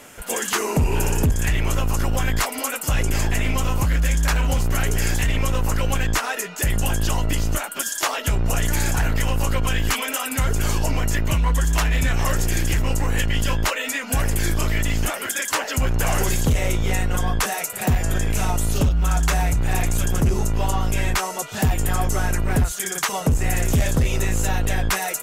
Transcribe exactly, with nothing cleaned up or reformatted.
For you. Any motherfucker wanna come wanna play? Any motherfucker think that it won't spray? Any motherfucker wanna die today? Watch all these rappers fly away. I don't give a fuck about a human on earth. On my dick, my rubber's fine and it hurts. Give up for hippie, yo, putting in work. Look at these rappers, they quench it with thirst. forty K yen on my backpack, but the cops took my backpack. Took my new bong and all my pack. Now I ride around screaming funks and kept lean inside that backpack.